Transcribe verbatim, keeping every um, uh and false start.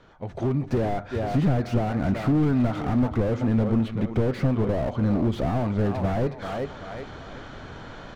Aufgrund der Sicherheitslagen an Schulen nach Amokläufen in der Bundesrepublik Deutschland oder auch in den U S A und weltweit